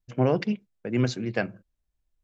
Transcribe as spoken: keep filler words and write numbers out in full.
مراتي، فدي مسؤوليتي انا.